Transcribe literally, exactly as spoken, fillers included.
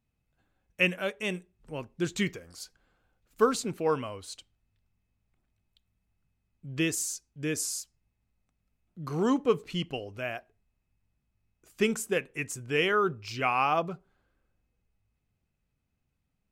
And, uh, and well, there's two things. First and foremost, this, this group of people that thinks that it's their job